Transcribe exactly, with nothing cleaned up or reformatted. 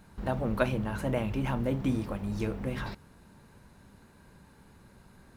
แล้วผมก็เห็นนักแสดงที่ทำได้ดีกว่านี้เยอะด้วยครับ